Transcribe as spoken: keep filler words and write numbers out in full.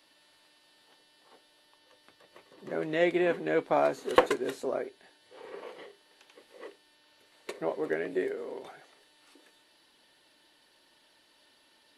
No negative, no positive to this light. And what we're going to do.